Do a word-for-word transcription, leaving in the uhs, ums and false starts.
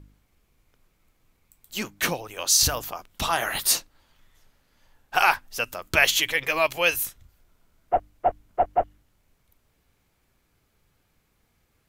You call yourself a pirate? Ha! Is that the best you can come up with?